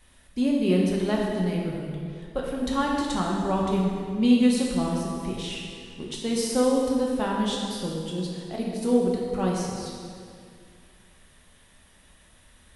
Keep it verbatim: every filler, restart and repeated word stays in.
The Indians had left the neighbourhood, but from time to time brought in meagre supplies of fish, which they sold to the famished soldiers at exorbitant prices.